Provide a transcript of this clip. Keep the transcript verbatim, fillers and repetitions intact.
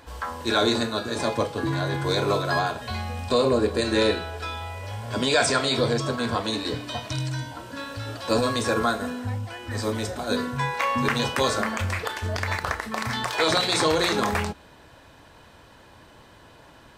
y la Virgen nos da esa oportunidad de poderlo grabar. Todo lo depende de Él. Amigas y amigos, esta es mi familia. Todos son mis hermanas, todos son mis padres, es mi esposa, todos son mis sobrinos.